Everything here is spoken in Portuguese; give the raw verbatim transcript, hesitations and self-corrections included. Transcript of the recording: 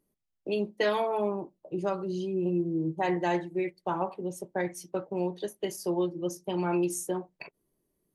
Então, jogos de realidade virtual que você participa com outras pessoas, você tem uma missão